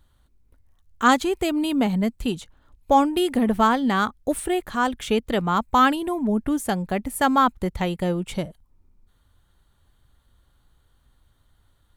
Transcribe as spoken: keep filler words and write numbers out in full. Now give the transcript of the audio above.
આજે તેમની મહેનતથી જ પૌંડી ગઢવાલના ઉફરૈંખાલ ક્ષેત્રમાં પાણીનું મોટું સંકટ સમાપ્ત થઈ ગયું છે.